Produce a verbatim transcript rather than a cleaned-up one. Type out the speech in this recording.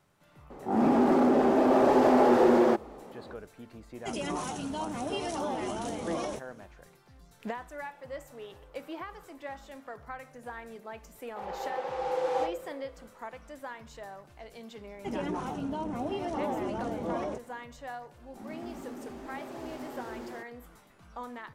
Just go to P T C dot com. Parametric. That's a wrap for this week. If you have a suggestion for a product design you'd like to see on the show, please send it to product design show at engineering dot com. Next week on the Product Design Show, we'll bring you some surprising new design turns on that